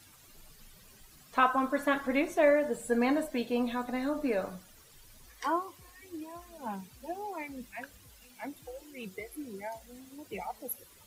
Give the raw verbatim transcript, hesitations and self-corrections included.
Top one percent producer, this is Amanda speaking. How can I help you? Oh, yeah. No, I'm, I'm, I'm totally busy. Yeah, I'm at the office with you.